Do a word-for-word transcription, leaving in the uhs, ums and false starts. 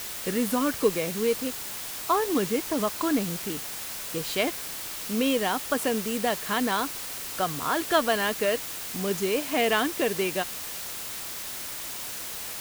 Resort کو گئے ہوئے تھے اور مجھے توقع نہیں تھی کہ شیف میرا پسندیدہ کھانا کمال کا بنا کر مجھے حیران کر دے گا۔